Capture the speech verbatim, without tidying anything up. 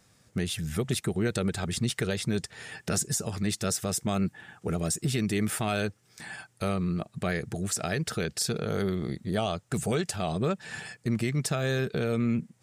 mich wirklich gerührt. Damit habe ich nicht gerechnet. Das ist auch nicht das, was man oder was ich in dem Fall ähm, bei Berufseintritt äh, ja gewollt habe. Im Gegenteil, ähm,